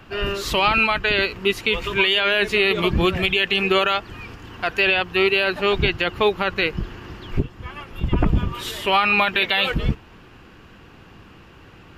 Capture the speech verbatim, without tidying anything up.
શ્વાન માટે બિસ્કિટ લઈ આવ્યા છે ભુજ મીડિયા ટીમ દ્વારા। અત્યારે આપ જોઈ રહ્યા છો કે જખૌ ખાતે શ્વાન માટે કાંઈક